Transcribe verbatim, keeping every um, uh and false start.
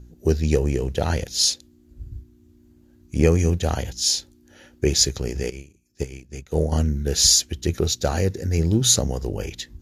with yo-yo diets. Yo-yo diets. Basically, they, they, they go on this ridiculous diet and they lose some of the weight.